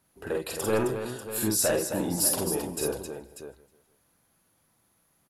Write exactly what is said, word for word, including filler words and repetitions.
Plektren für Saiteninstrumente.